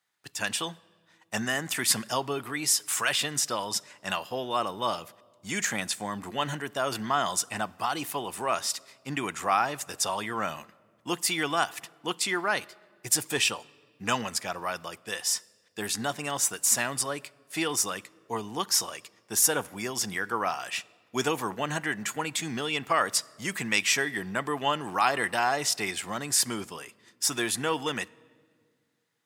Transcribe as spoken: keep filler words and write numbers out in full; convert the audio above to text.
potential. And then through some elbow grease, fresh installs, and a whole lot of love, you transformed one hundred thousand miles and a body full of rust into a drive that's all your own. Look to your left. Look to your right. It's official. No one's got a ride like this. There's nothing else that sounds like, feels like, or looks like the set of wheels in your garage. With over one hundred twenty-two million parts, you can make sure your number one ride or die stays running smoothly, so there's no limit